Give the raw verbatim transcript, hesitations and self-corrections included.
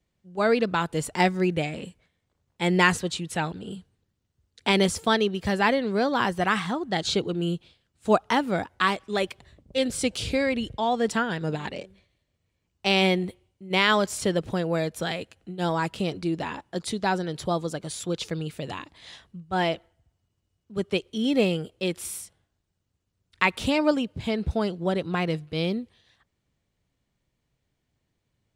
worried about this every day. And that's what you tell me. And it's funny because I didn't realize that I held that shit with me forever. I like insecurity all the time about it. And now it's to the point where it's like, no, I can't do that. A two thousand twelve was like a switch for me for that. But with the eating, it's, I can't really pinpoint what it might have been.